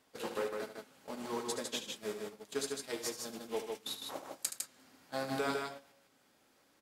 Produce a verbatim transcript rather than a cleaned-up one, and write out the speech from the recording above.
on your extension table, just in case there's any problems. And uh,